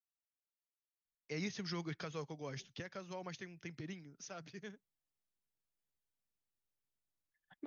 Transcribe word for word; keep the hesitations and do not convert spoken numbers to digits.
É esse o jogo casual que eu gosto, que é casual, mas tem um temperinho, sabe?